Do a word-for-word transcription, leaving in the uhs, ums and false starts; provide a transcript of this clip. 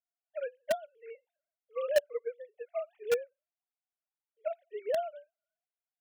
trent'anni non è propriamente facile da spiegare.